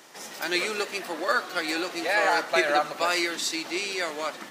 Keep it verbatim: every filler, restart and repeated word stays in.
And are you looking for work? Are you looking yeah, for people to buy your C D or what?